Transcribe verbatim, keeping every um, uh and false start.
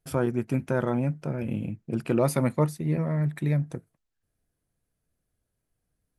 hay distintas herramientas y el que lo hace mejor se lleva al cliente.